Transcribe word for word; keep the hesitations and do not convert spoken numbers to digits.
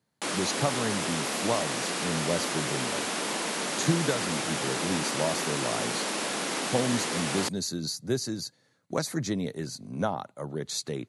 was covering the floods in West Virginia. Two dozen people at least lost their lives, homes and businesses. This is, West Virginia is not a rich state.